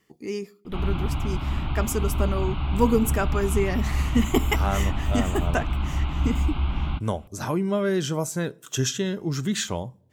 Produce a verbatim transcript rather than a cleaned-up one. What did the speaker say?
jejich dobrodružství, kam se dostanou vogonská poezie. Áno, áno, áno. Tak. No, zaujímavé je, že vlastne v češtine už vyšlo